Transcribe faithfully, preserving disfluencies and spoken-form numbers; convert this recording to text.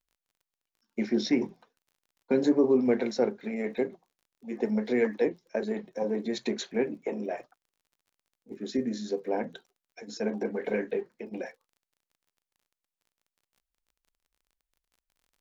If you see, consumable metals are created with a material type as I, as I just explained, N lag. If you see, this is a plant, I select the material type N lag.